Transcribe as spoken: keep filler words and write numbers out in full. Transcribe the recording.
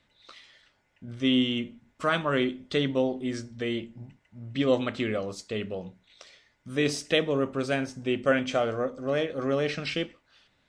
The primary table is the bill of materials table. This table represents the parent-child re relationship